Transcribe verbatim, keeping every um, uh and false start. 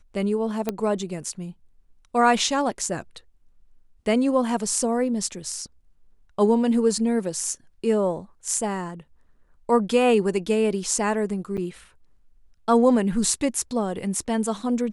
then you will have a grudge against me, or I shall accept. Then you will have a sorry mistress, a woman who is nervous, ill, sad, or gay with a gaiety sadder than grief, a woman who spits blood and spends a hundred